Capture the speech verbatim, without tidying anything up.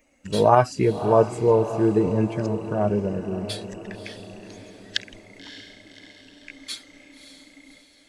Velocity of blood flow through the internal carotid artery.